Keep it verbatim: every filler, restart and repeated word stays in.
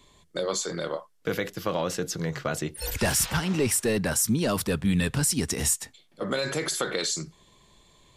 never say never. Perfekte Voraussetzungen quasi. Das Peinlichste, das mir auf der Bühne passiert ist. Ich habe meinen Text vergessen.